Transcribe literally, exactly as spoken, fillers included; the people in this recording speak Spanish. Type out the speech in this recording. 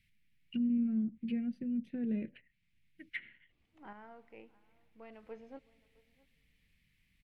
No, yo no soy mucho de leer. Ah, ok. Bueno, pues eso